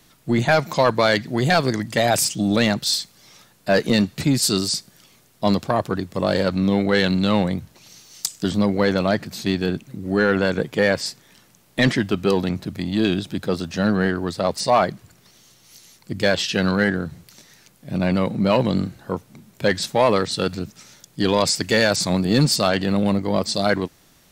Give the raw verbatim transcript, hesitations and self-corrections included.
We have carbide, we have the gas lamps uh, in pieces on the property, but I have no way of knowing. There's no way that I could see that where that gas entered the building to be used, because the generator was outside, the gas generator. And I know Melvin, her Peg's father, said that you lost the gas on the inside. You don't want to go outside with